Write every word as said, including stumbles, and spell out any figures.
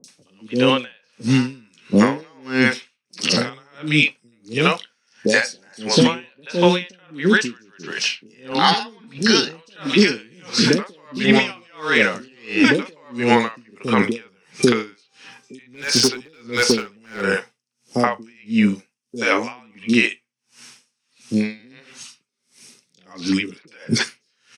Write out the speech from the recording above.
Don't be doing that. Mm-hmm. I don't know, man. I mean, you know, that's that's why that's why we try to be rich, rich, rich. You know, I want to be good. Be good. You know, that's why keep me on your radar. Yeah, that's why we want our people to come together, because it doesn't necessarily matter how big you they allow you to get. Mm-hmm. I'll just leave it at that.